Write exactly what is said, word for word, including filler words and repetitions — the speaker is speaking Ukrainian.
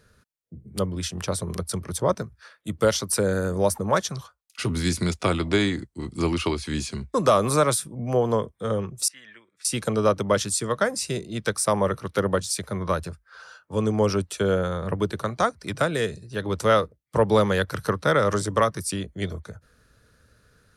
найближчим часом над цим працювати. І перше, це, власне, матчинг. Щоб з вісімсот людей залишилось вісім. Ну, так, да, ну зараз, умовно, всі, всі кандидати бачать всі вакансії, і так само рекрутери бачать всіх кандидатів. Вони можуть робити контакт, і далі, якби, твоя проблема як рекрутера розібрати ці відгуки.